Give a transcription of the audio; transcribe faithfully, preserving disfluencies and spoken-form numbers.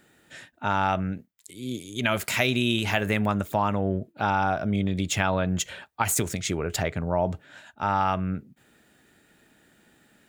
Um, you know, if Katie had then won the final uh, immunity challenge, I still think she would have taken Rob. Um,